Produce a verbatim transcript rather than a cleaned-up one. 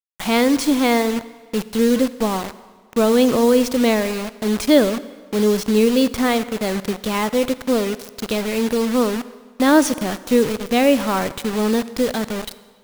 Hand to hand they threw the ball, growing always the merrier, until, when it was nearly time for them to gather the clothes together and go home, Nausicaa threw it very hard to one of the others,